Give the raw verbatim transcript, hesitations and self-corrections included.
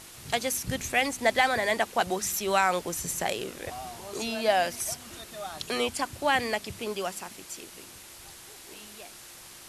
are just good friends. Na Diamond anaenda kuwa bosi wangu sasa hivi. Yes. Nitakuwa na kipindi Wasafi T V.